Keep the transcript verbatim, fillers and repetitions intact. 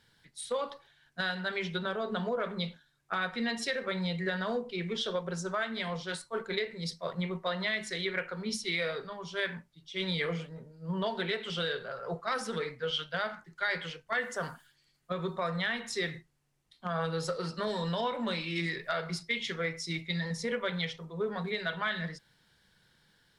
пятьсот на международном уровне. А финансирование для науки и высшего образования уже сколько лет не, испол... не выполняется. Еврокомиссия, ну, уже в течение уже много лет уже указывает, даже, да, втыкает уже пальцем: выполняйте ну, нормы и обеспечивайте финансирование, чтобы вы могли нормально